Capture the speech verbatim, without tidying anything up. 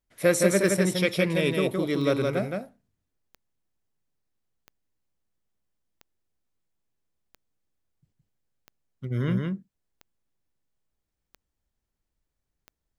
Felsefede seni çeken neydi okul yıllarında? Hı hı.